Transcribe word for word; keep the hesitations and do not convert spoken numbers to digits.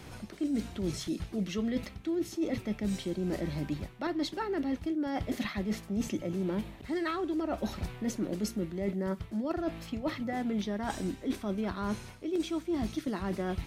بكلمة تونسي وبجملة تونسي ارتكب جريمة إرهابية. بعد ما شبعنا بهالكلمة إثر حادثة نيس الأليمة، هنا نعاودوا مرة أخرى نسمعوا باسم بلادنا مورط في واحدة من الجرائم الفظيعة اللي مشوا فيها كيف العادة